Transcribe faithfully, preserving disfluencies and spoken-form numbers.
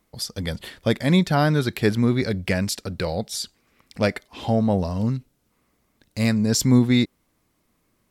against, like anytime there's a kids movie against adults, like Home Alone and this movie,